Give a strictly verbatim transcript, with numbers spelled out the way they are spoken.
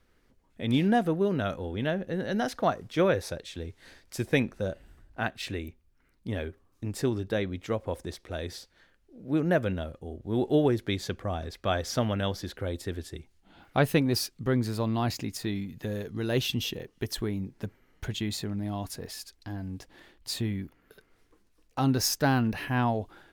And you never will know it all, you know, and, and that's quite joyous, actually, to think that actually, you know, until the day we drop off this place, we'll never know it all. We'll always be surprised by someone else's creativity. I think this brings us on nicely to the relationship between the producer and the artist, and to understand how